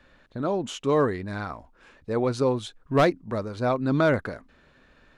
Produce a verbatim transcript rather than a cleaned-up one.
It's an old story now. There was those Wright brothers out in America.